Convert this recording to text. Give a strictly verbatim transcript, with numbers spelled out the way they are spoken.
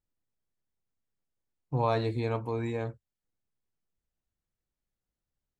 O ay, es que yo no podía.